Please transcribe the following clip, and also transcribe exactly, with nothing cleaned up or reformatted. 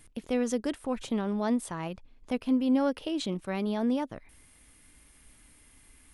If there is a good fortune on one side, there can be no occasion for any on the other.